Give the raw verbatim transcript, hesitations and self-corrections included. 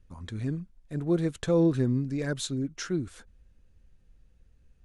gone to him and would have told him the absolute truth.